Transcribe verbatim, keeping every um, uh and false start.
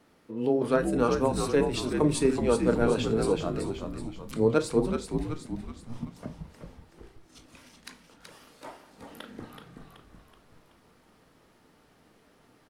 Lūdzu, aicināšu valsts svētīšanas komisiju ziņot par vēlēšanu rezultātiem. Gundars, lūdzu.